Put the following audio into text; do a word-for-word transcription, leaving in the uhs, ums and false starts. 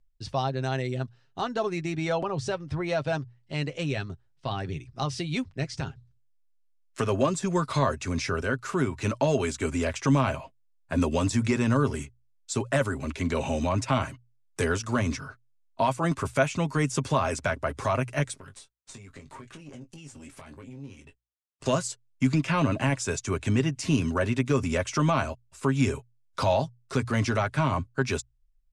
It's five to nine a.m. on W D B O one oh seven point three F M and A M five eighty. I'll see you next time. For the ones who work hard to ensure their crew can always go the extra mile, and the ones who get in early so everyone can go home on time, there's Grainger, offering professional-grade supplies backed by product experts so you can quickly and easily find what you need. Plus, you can count on access to a committed team ready to go the extra mile for you. Call, click Grainger dot com, or just